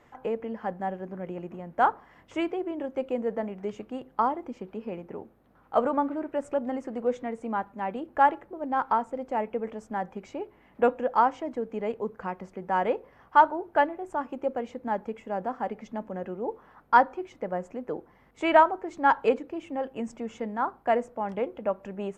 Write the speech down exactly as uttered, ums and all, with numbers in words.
April ಹದಿನಾರರಂದು ನಡೆಯಲಿದೆ ಅಂತ ಶ್ರೀದೇವಿ ನೃತ್ಯ ಕೇಂದ್ರದ ನಿರ್ದೇಶಕಿ ಆರತಿ ಶೆಟ್ಟಿ ಹೇಳಿದರು. ಅವರು ಮಂಗಳೂರು ಪ್ರೆಸ್ ಕ್ಲಬ್ನಲ್ಲಿ ಸುದ್ದಿಗೋಷ್ಠಿ ನಡೆಸಿ ಮಾತನಾಡಿ, ಕಾರ್ಯಕ್ರಮವನ್ನು ಆಸರೆ ಚಾರಿಟೇಬಲ್ ಟ್ರಸ್ಟ್ನ ಅಧ್ಯಕ್ಷೆ ಡಾಕ್ಟರ್ ಆಶಾ ಜ್ಯೋತಿ ರೈ ಉದ್ಘಾಟಿಸಲಿದ್ದಾರೆ ಹಾಗೂ ಕನ್ನಡ ಸಾಹಿತ್ಯ ಪರಿಷತ್ನ ಅಧ್ಯಕ್ಷರಾದ ಹರಿಕೃಷ್ಣ ಪುನರೂರು ಅಧ್ಯಕ್ಷತೆ ವಹಿಸಲಿದ್ದು, Sri Ramakrishna educational ಇನ್ಸ್ಟಿಟ್ಯೂಷನ್ನ correspondent doctor B